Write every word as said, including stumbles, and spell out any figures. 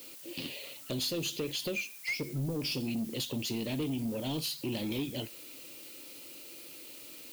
Els seus textos molt sovint es consideraren immorals i la llei els